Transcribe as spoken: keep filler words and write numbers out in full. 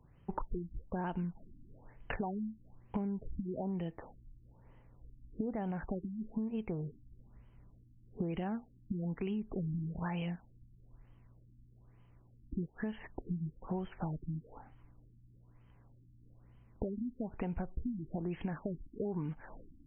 Buchstaben, klein und vollendet. Jeder nach der gleichen Idee. Jeder wie ein Glied in die Reihe. Die Schrift ihres Großvaters. Der Lied auf dem Papier verlief nach rechts oben,